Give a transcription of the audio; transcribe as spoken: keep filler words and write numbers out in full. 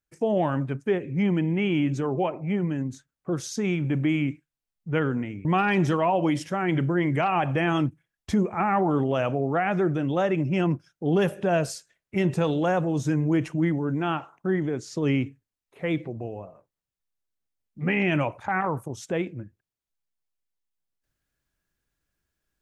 formed to fit human needs or what humans perceive to be their needs. Minds are always trying to bring God down to our level rather than letting Him lift us into levels in which we were not previously capable of. Man, a powerful statement.